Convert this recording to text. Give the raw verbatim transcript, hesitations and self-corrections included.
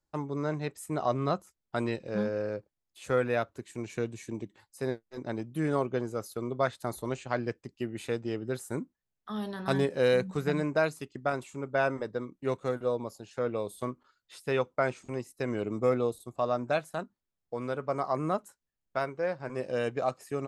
Sen bunların hepsini anlat. Hani Hı. eee, şöyle yaptık, şunu şöyle düşündük. Senin hani düğün organizasyonunu baştan sona şu hallettik gibi bir şey diyebilirsin. Aynen Hani e, aynen. kuzenin derse ki ben şunu beğenmedim, yok öyle olmasın, şöyle olsun, işte yok ben şunu istemiyorum, böyle olsun falan dersen onları bana anlat. Ben de hani e, bir aksiyon